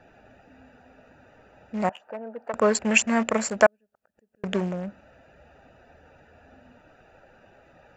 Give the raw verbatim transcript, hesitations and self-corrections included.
Да, что-нибудь такое смешное просто так же, как ты придумал.